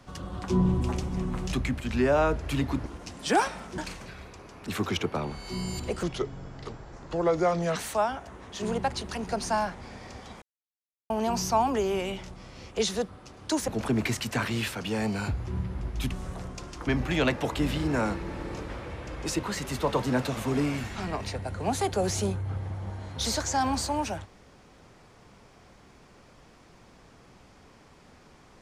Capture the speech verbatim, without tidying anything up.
T'occupes-tu de Léa? Tu l'écoutes? Je? Il faut que je te parle. Écoute, pour la dernière fois, je ne voulais pas que tu te prennes comme ça. On est ensemble et, et je veux tout faire. Compris, mais qu'est-ce qui t'arrive, Fabienne? Tu... Même plus, il y en a que pour Kevin. Et c'est quoi cette histoire d'ordinateur volé? Oh non, tu vas pas commencer, toi aussi. Je suis sûre que c'est un mensonge.